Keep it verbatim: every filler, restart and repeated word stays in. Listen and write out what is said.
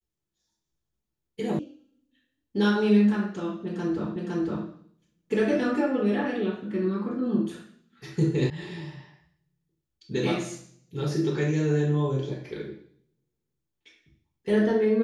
Era- No, a mí me encantó, me encantó, me encantó. Creo que tengo que volver a verla porque no me acuerdo mucho. De más. Es. No, si tocaría de nuevo verla, creo yo. Pero también